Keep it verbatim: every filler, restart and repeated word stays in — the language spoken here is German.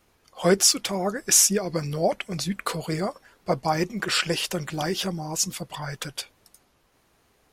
Heutzutage ist sie aber in Nord- und Südkorea bei beiden Geschlechtern gleichermaßen verbreitet.